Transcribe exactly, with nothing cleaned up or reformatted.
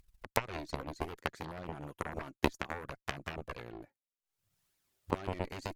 Pariisi olisi hetkeksi lainannut romanttista oodettaan Tampereelle. Vainen esitti